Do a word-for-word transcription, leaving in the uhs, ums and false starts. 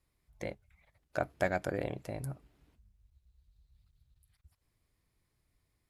で、ガッタガタでみたいな。